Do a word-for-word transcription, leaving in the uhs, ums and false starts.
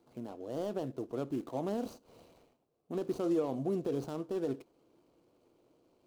página web, en tu propio e-commerce. Un episodio muy interesante del que